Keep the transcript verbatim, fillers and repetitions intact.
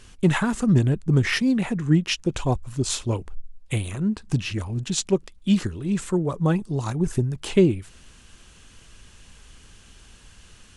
In half a minute the machine had reached the top of the slope, and the geologist looked eagerly for what might lie within the cave.